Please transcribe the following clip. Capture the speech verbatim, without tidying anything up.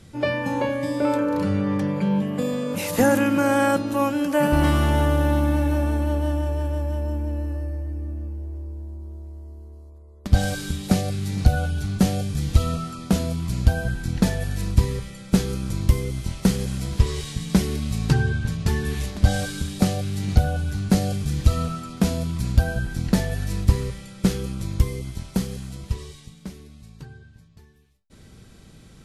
별을 맛본다.